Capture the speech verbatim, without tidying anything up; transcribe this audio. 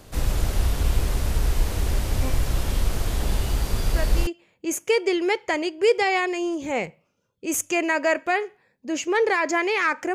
प्रति इसके दिल में तनिक भी दया नहीं है। इसके नगर पर दुश्मन राजा ने आक्रमण